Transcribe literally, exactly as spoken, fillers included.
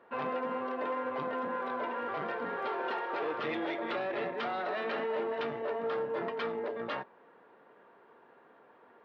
दिल